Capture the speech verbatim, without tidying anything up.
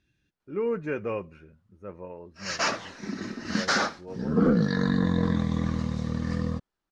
"Ludzie dobrzy!" zawołał znowu, skrzywiając głową.